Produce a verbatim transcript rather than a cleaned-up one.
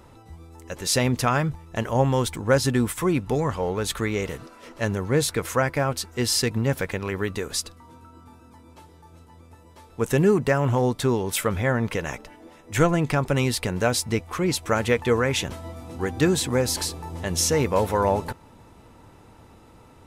At the same time, an almost residue-free borehole is created, and the risk of frackouts is significantly reduced. With the new downhole tools from Heron Connect, drilling companies can thus decrease project duration, reduce risks, and save overall costs.